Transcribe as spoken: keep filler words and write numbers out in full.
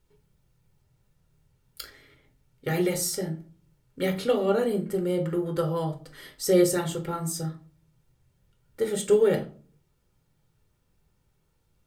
Jag är ledsen, men jag klarar inte mer blod och hat, säger Sancho Panza. Det förstår jag.